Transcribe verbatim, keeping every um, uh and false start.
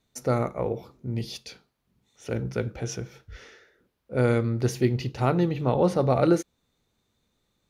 da auch nicht, sein sein Passive. Ähm, deswegen Titan nehme ich mal aus, aber alles